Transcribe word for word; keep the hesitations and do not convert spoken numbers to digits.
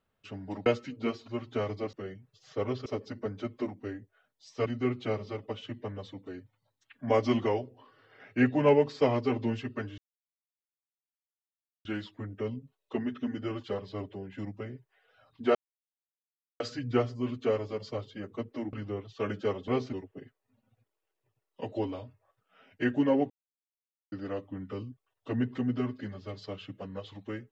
शंभर रुपये. जास्तीत जास्त दर चार हजार रुपये, सरस सातशे पंच्याहत्तर रुपये, सरी दर चार हजार पाचशे पन्नास रुपये. माजलगाव एकूण आवक सहा हजार दोनशे पंचेचाळीस क्विंटल, कमीत कमी दर चार हजार दोनशे रुपये, जास्तीत जास्त दर चार हजार सहाशे एकाहत्तर रुपये, दर साडेचार हजार रुपये. अकोला एकूण आवक तेरा क्विंटल, कमीत कमी दर तीन हजार सहाशे पन्नास रुपये,